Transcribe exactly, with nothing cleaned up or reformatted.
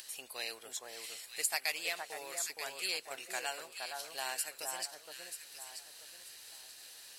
cinco euros. Destacarían por su cuantía y por el calado las actuaciones